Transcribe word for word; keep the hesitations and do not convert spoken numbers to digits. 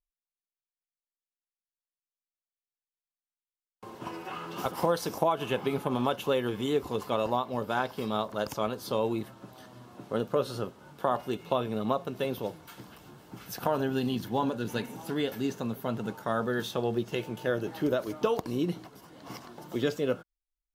Of course, the Quadrajet, being from a much later vehicle, has got a lot more vacuum outlets on it, so we've, we're in the process of properly plugging them up and things. Well, this car only really needs one, but there's like three at least on the front of the carburetor, so we'll be taking care of the two that we don't need. We just need to